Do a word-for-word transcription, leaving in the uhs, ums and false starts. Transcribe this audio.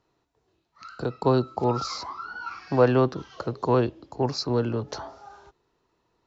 какой курс валют какой курс валют